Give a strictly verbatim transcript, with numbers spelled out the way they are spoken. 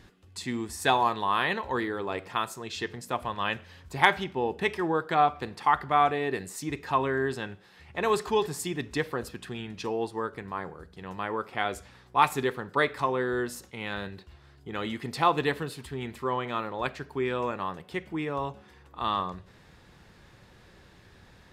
to sell online, or you're like constantly shipping stuff online, to have people pick your work up and talk about it and see the colors. And and it was cool to see the difference between Joel's work and my work. You know, my work has lots of different bright colors, and you know, you can tell the difference between throwing on an electric wheel and on the kick wheel. Um,